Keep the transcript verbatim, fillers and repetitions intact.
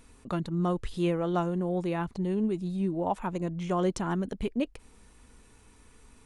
I'm going to mope here alone all the afternoon with you off having a jolly time at the picnic.